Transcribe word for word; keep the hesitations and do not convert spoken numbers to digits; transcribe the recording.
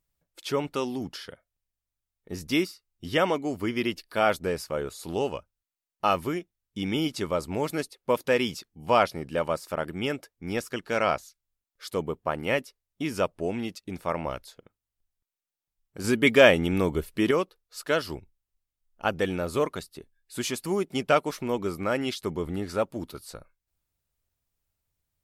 в чем-то лучше. Здесь я могу выверить каждое свое слово, а вы имеете возможность повторить важный для вас фрагмент несколько раз, чтобы понять и запомнить информацию. Забегая немного вперед, скажу. О дальнозоркости существует не так уж много знаний, чтобы в них запутаться.